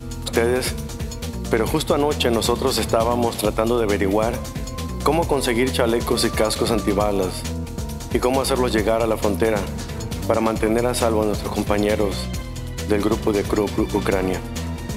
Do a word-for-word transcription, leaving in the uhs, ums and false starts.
ustedes, pero justo anoche nosotros estábamos tratando de averiguar cómo conseguir chalecos y cascos antibalas y cómo hacerlos llegar a la frontera para mantener a salvo a nuestros compañeros del grupo de Kruk Ucrania.